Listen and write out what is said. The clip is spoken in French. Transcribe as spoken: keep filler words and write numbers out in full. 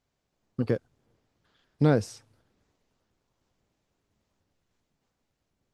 Ok, nice.